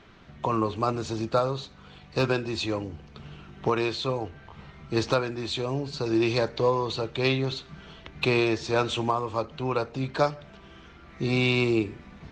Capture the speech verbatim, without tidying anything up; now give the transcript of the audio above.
con los más necesitados es bendición. Por eso esta bendición se dirige a todos aquellos que se han sumado factura tica y